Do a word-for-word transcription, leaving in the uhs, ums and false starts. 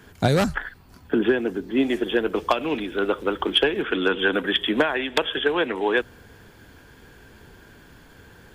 ايوه في الجانب الديني، في الجانب القانوني زاد قبل كل شيء، في الجانب الاجتماعي برشا جوانب هو